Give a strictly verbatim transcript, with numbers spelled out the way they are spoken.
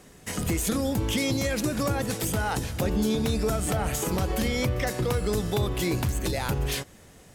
Здесь руки нежно гладят пса, подними глаза, смотри, какой глубокий взгляд.